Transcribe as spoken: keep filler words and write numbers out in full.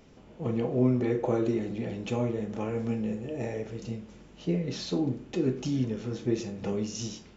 on your own very quietly and you enjoy the environment and the air everything here is so dirty in the first place and noisy